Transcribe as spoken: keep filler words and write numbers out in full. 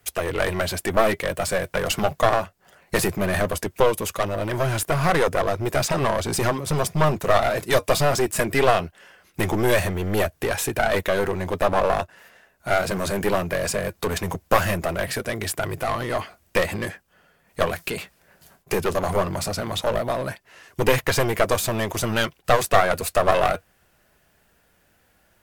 puolustajille ilmeisesti vaikeaa se, että jos mokaa ja sitten menee helposti puolustuskannalla, niin voihan sitä harjoitella, että mitä sanoo. Siis ihan semmoista mantraa, että jotta saa sitten sen tilan niin kuin myöhemmin miettiä sitä, eikä joudu niin kuin tavallaan ää, semmoiseen tilanteeseen, että tulisi niin kuin pahentaneeksi jotenkin sitä, mitä on jo tehnyt jollekin tietyllä tavalla huonommassa asemassa olevalle. Mutta ehkä se, mikä tuossa on niin kuin semmoinen tausta-ajatus tavallaan, että